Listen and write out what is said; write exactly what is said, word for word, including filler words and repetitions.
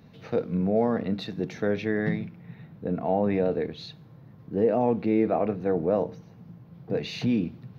put more into the treasury than all the others. They all gave out of their wealth, but she,